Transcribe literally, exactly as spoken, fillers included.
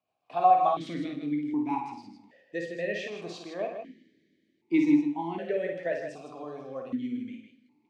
Kind of like Mom starts out the week before baptism. This ministry of the Spirit is an ongoing presence of the glory of the Lord in you and me.